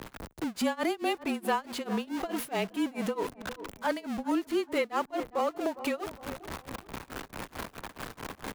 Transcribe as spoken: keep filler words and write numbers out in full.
જ્યારે મેં પિઝા જમીન પર ફેંકી દીધો અને ભૂલથી તેના પર પગ મૂક્યો